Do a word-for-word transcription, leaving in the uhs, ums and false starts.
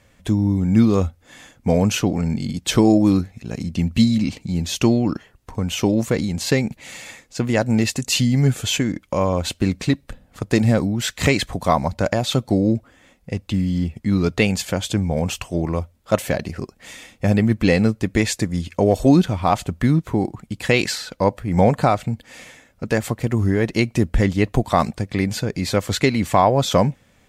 Du nyder morgensolen i toget, eller i din bil, i en stol, på en sofa, i en seng, så vil jeg den næste time forsøge at spille klip fra den her uges kredsprogrammer, der er så gode, at de yder dagens første morgenstråler retfærdighed. Jeg har nemlig blandet det bedste, vi overhovedet har haft at byde på i kreds op i morgenkaffen, og derfor kan du høre et ægte paljetprogram, der glinser i så forskellige farver som